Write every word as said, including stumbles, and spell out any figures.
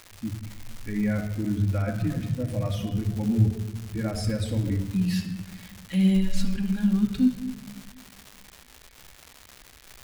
que tenha curiosidade, a gente vai falar sobre como ter acesso ao livro. Isso. É sobre um garoto